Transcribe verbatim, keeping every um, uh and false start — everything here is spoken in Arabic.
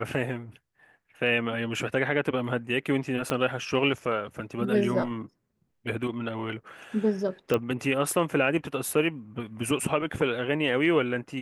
فاهم. فاهم، هي مش محتاجة حاجة تبقى مهدياكي وانتي مثلا رايحة الشغل، ف... فانتي بادئة بالظبط. اليوم بهدوء من أوله. بالظبط. طب انتي أصلا في العادي بتتأثري ب- بذوق صحابك في الأغاني قوي، ولا انتي